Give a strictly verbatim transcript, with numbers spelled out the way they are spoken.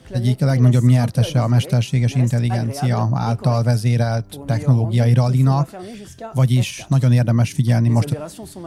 Egyik legnagyobb nyertese a mesterséges intelligencia által vezérelt technológiai rallinak, vagyis nagyon érdemes figyelni most